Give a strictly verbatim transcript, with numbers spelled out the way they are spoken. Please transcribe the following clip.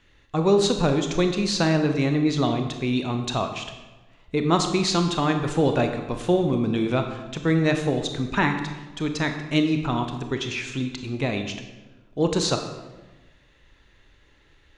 I will suppose twenty sail of the enemy's line to be untouched. It must be some time before they could perform a manoeuvre to bring their force compact to attack any part of the British fleet engaged, or to sub